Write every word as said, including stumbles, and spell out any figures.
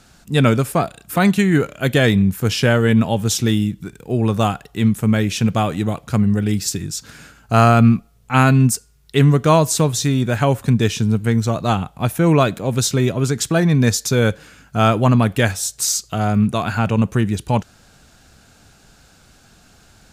you know, the fa- thank you again for sharing, obviously, all of that information about your upcoming releases. Um, and in regards to, obviously, the health conditions and things like that, I feel like, obviously, I was explaining this to uh, one of my guests um, that I had on a previous pod.